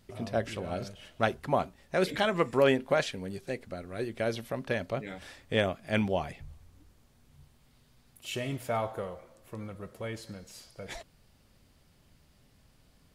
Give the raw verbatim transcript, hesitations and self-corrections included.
contextualized, oh, right? Come on. That was kind of a brilliant question when you think about it, right? You guys are from Tampa, yeah. you know, and why? Shane Falco from The Replacements. That's